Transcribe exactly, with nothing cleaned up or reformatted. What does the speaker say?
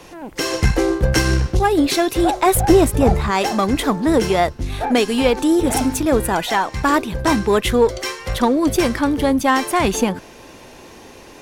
欢迎收听 S B S 电台萌宠乐园，每个月第一个星期六早上八点半播出。宠物健康专家在线。